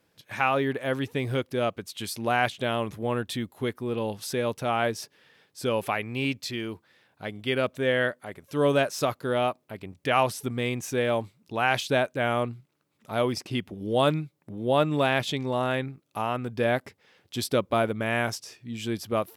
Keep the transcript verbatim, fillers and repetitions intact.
halyard, everything hooked up. It's just lashed down with one or two quick little sail ties. So if I need to, I can get up there, I can throw that sucker up, I can douse the mainsail, lash that down. I always keep one one lashing line on the deck, just up by the mast. Usually it's about